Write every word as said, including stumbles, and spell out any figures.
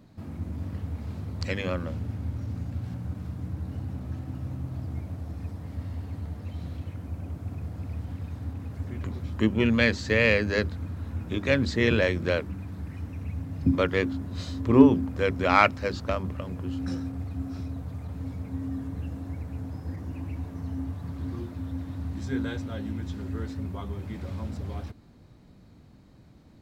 Anyone know? People may say that you can say like that, but it's proved that the earth has come from Krishna. You said last night you mentioned a verse in the Bhagavad Gita, Ham Savatra.